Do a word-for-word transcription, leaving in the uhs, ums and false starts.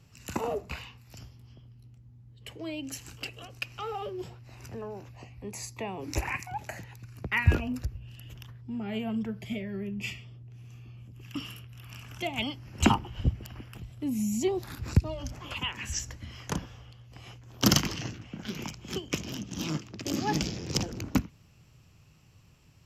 Oh, twigs. Oh, and, and stone. Ow, my undercarriage. Then zoom so fast. What?